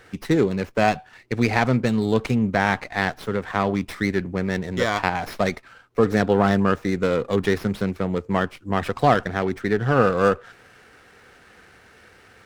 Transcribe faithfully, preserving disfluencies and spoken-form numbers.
too. And if that, if we haven't been looking back at sort of how we treated women in the yeah. past, like, for example, Ryan Murphy, the O J Simpson film with Mar- Marsha Clark and how we treated her, or